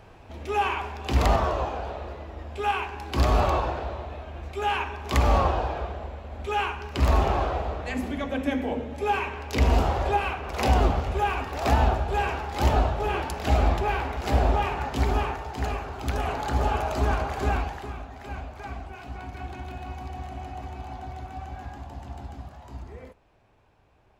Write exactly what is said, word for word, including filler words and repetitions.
Clap! Clap! Clap! Clap! Let's pick up the tempo. Clap! Clap! Clap! Clap! Clap! Clap! Clap! Clap!